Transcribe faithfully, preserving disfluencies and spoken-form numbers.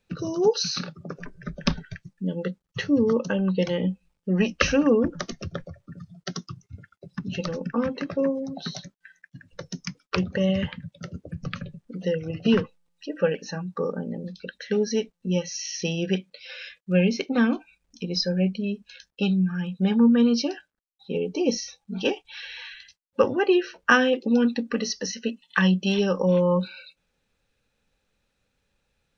equals. Number two, I'm gonna read through journal articles, prepare the review. Okay, for example, and I'm gonna close it. Yes, save it. Where is it now? It is already in my memo manager. Here it is. Okay, but what if I want to put a specific idea or